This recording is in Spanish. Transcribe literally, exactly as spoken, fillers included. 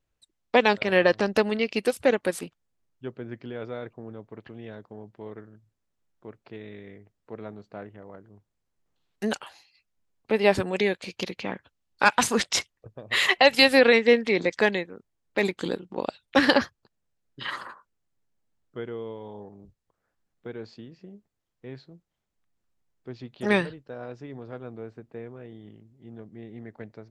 Bueno, aunque no era Ah, tanto muñequitos, pero pues sí. yo pensé que le ibas a dar como una oportunidad, como por, porque, por la nostalgia o algo. No, pues ya se murió, ¿qué quiere que haga? Ah, pucha. Es que yo soy re insensible con esas películas bobas. Pero, pero sí, sí, eso. Pues si quieres, Ah, ahorita seguimos hablando de este tema y, y, no, y y me cuentas